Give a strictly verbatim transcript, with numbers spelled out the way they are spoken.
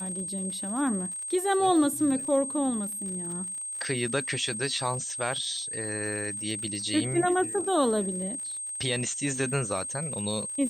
diyeceğim bir şey var mı? Gizem olmasın ve korku olmasın ya. Kıyıda köşede şans ver e, diyebileceğim. Türk sineması da olabilir. Piyanist'i izledin zaten. Onu